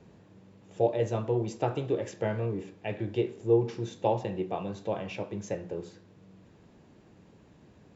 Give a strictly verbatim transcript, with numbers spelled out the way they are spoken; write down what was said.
for example we starting to experiment with aggregate flow through stores and department store and shopping centres